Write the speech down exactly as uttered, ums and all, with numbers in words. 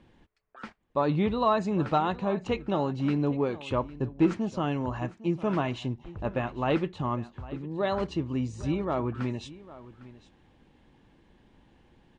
By utilising the barcode technology in the workshop, the business owner will have information about labour times with relatively zero administration.